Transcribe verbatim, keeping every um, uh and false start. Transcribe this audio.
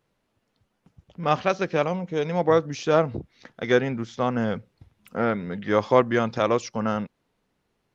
مخلص کلام که نیما باید بیشتر اگر این دوستان گیاهخوار بیان تلاش کنن